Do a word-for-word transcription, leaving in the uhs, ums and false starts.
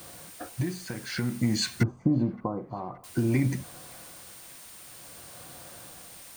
This section is preceded by a lead